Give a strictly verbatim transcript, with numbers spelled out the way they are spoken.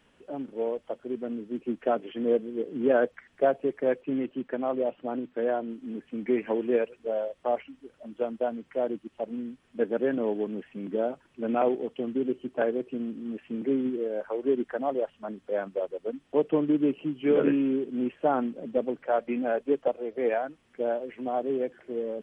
ئەمڕۆ تقریبا نزیکی کاتژمێر یەک کاتێکە تیمێکی کەناڵی ئاسمانی پەیام نووسینگەی هەولێر لە پاش ئەنجامدانی کارێکی فەرمی دەگەڕێنەوە بۆ نووسینگە لە ناو ئۆتۆمبیلێکی تایبەتی نووسینگەی هەولێری کەناڵی ئاسمانی پەیامدا دەبن. ئۆتۆمبیلێکی جۆری نیسان دەبڵ کابینە دێتە ڕێگەیان کە ژمارەیەک